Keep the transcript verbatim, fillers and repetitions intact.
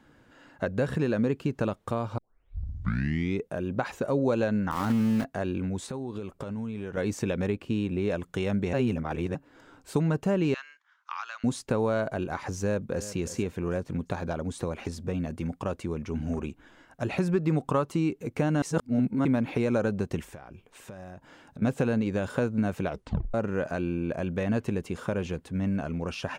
الداخل الأمريكي تلقاها البحث أولا عن المسوغ القانوني للرئيس الأمريكي للقيام بهذه العملية، ثم تاليا على مستوى الأحزاب السياسية في الولايات المتحدة على مستوى الحزبين الديمقراطي والجمهوري. الحزب الديمقراطي كان مهما حيال ردة الفعل، فمثلا إذا أخذنا في الاعتبار البيانات التي خرجت من المرشحين